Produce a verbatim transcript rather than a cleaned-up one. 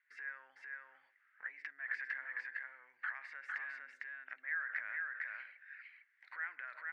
Brazil, Brazil, raised in Mexico, Mexico, processed, processed in, in America, America, ground up, ground